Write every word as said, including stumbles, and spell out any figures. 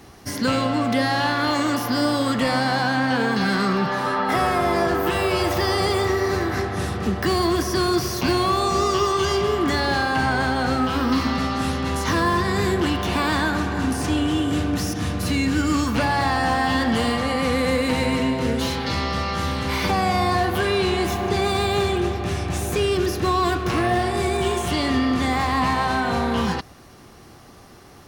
Slow down, slow down. Everything goes so slowly now. Time we count seems to vanish. Everything seems more present now.